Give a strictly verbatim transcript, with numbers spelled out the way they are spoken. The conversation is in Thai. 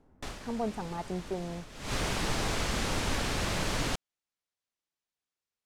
ข้างบนสั่งมาจริงๆ